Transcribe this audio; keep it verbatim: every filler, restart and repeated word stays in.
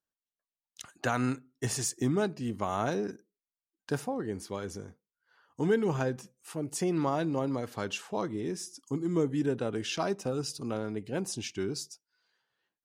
dann ist es immer die Wahl der Vorgehensweise. Und wenn du halt von zehn Mal neunmal falsch vorgehst und immer wieder dadurch scheiterst und an deine Grenzen stößt,